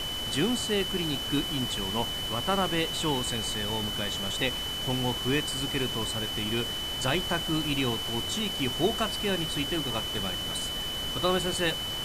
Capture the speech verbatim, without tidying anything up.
純正クリニック院長の渡辺翔先生をお迎えしまして、今後増え続けるとされている在宅医療と地域包括ケアについて伺ってまいります。渡辺先生、